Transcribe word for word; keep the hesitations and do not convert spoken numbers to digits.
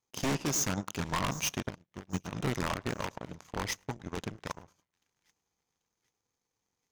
Kirche Sankt German steht in dominanter Lage auf einem Vorsprung über dem Dorf.